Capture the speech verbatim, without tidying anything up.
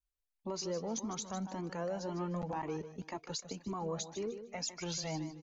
Les llavors no estan tancades en un ovari i cap estigma o estil és present.